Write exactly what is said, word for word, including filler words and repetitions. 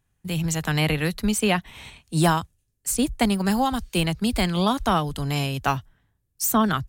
ihmiset on eri rytmisiä. Ja sitten niin kuin me huomattiin, että miten latautuneita sanat